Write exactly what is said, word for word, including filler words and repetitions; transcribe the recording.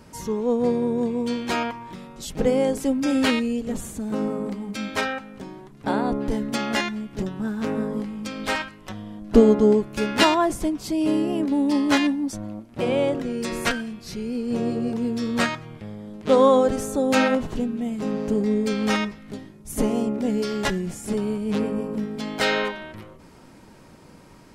Sou desprezo e humilhação, até muito mais. Tudo o que nós sentimos, ele sentiu. Dor e sofrimento sem merecer.